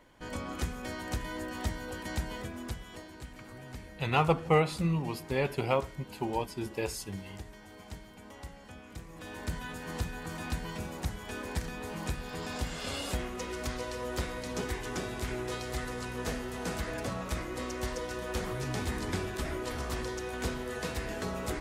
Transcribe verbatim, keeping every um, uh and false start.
Another person was there to help him towards his destiny.